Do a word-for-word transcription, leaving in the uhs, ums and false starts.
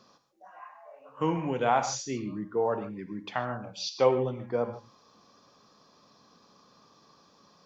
Whom would I see regarding the return of stolen government?